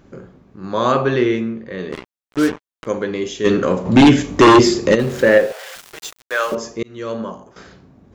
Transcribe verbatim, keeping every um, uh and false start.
marbling, and a good combination of beef taste and fat which melts in your mouth.